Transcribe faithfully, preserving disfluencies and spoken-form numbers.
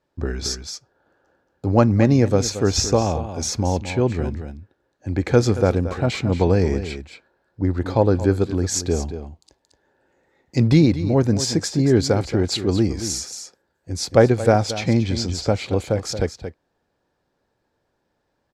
the one many of us first saw as small children, and because of that impressionable age, we recall it vividly still. Indeed, more than sixty years after its release, in spite of vast changes in special effects technology,